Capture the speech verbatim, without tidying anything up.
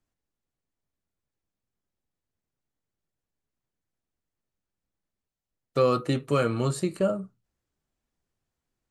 Todo tipo de música.